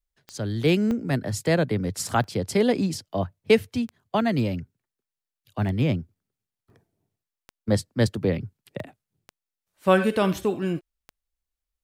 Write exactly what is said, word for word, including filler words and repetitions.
så længe man erstatter det med stracciatella-is og heftig onanering. Onanering. Mas- masturbering. Ja. Folkedomstolen